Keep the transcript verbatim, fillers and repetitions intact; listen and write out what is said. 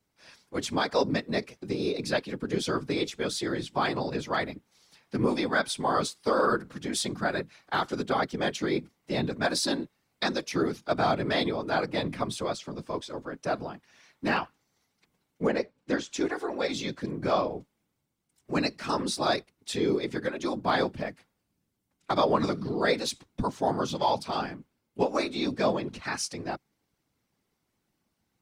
which Michael Mitnick, the executive producer of the H B O series Vinyl, is writing. The movie reps Morrow's third producing credit after the documentary The End of Medicine and The Truth About Emmanuel. And that, again, comes to us from the folks over at Deadline. Now, when it, there's two different ways you can go when it comes like to, if you're going to do a biopic about one of the greatest performers of all time, what way do you go in casting that?